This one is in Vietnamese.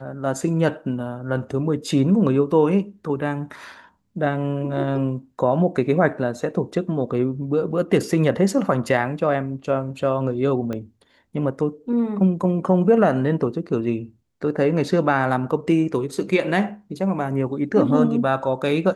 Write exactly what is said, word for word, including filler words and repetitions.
là sinh nhật à, lần thứ mười chín của người yêu tôi ấy. Tôi đang đang à, có một cái kế hoạch là sẽ tổ chức một cái bữa bữa tiệc sinh nhật hết sức là hoành tráng cho em cho cho người yêu của mình. Nhưng mà tôi Ừ. không không không biết là nên tổ chức kiểu gì. Tôi thấy ngày xưa bà làm công ty tổ chức sự kiện đấy thì chắc là bà nhiều có ý tưởng hơn, thì bà có cái gợi